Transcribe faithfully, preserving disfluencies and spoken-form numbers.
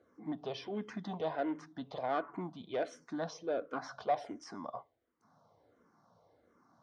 Mit der Schultüte in der Hand betraten die Erstklässler das Klassenzimmer.